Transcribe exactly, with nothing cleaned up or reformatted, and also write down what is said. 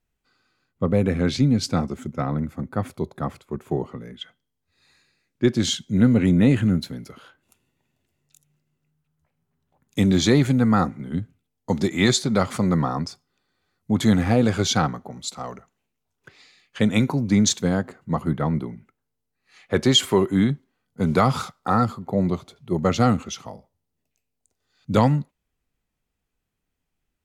waarbij de herziene statenvertaling van kaft tot kaft wordt voorgelezen. Dit is nummer negenentwintig. In de zevende maand nu, op de eerste dag van de maand, moet u een heilige samenkomst houden. Geen enkel dienstwerk mag u dan doen. Het is voor u een dag aangekondigd door bazuingeschal. Dan